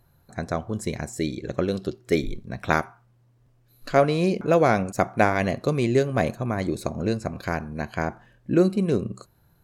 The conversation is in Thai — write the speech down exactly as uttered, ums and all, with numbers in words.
การจองหุ้น ซี อาร์ ซี แล้วก็เรื่องตรุษจีนนะครับคราวนี้ระหว่างสัปดาห์เนี่ยก็มีเรื่องใหม่เข้ามาอยู่สองเรื่องสำคัญนะครับเรื่องที่หนึ่ง